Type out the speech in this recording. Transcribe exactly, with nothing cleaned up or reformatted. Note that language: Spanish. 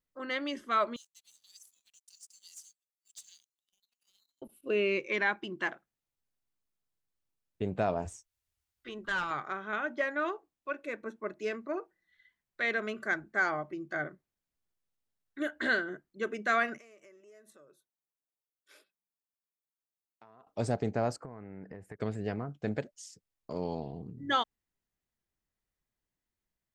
Una de mis fa mi fue era pintar. Pintabas. Pintaba, ajá, ya no, porque pues por tiempo, pero me encantaba pintar. Yo pintaba en, en- en lienzos. O sea, pintabas con, este, ¿cómo se llama? ¿Témperas? O... No,